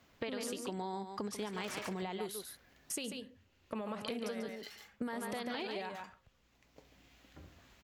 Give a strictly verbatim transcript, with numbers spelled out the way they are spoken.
pero, pero sí, sí como, ¿cómo se llama eso? Como la luz. Sí, sí. Como más tenue. Entonces, más tenue.